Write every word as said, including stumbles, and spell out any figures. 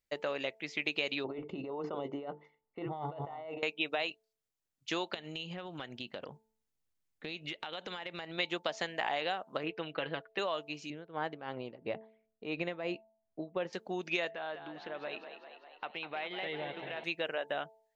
तो electricity carry हो गई, ठीक है वो समझ लिया। फिर हाँ, बताया हाँ। गया कि भाई जो करनी है वो मन की करो, क्योंकि अगर तुम्हारे मन में जो पसंद आएगा वही तुम कर सकते हो, और किसी चीज में तुम्हारा दिमाग नहीं लगेगा। एक ने भाई ऊपर से कूद गया था, दूसरा भाई अपनी वाइल्ड लाइफ फोटोग्राफी कर रहा था।